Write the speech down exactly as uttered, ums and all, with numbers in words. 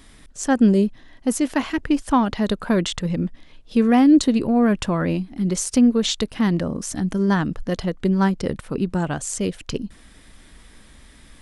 Suddenly, as if a happy thought had occurred to him, he ran to the oratory and extinguished the candles and the lamp that had been lighted for Ibarra's safety.